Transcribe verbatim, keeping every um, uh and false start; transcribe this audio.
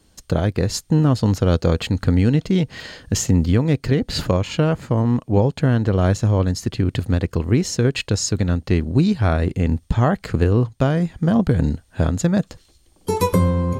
drei Gästen aus unserer deutschen Community. Es sind junge Krebsforscher vom Walter and Eliza Hall Institute of Medical Research, das sogenannte WEHI in Parkville bei Melbourne. Hören Sie mit.